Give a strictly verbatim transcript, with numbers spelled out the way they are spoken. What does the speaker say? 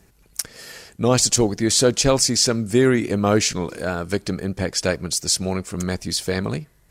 Nice to talk with you. So, Chelsea, some very emotional uh, victim impact statements this morning from Matthew's family.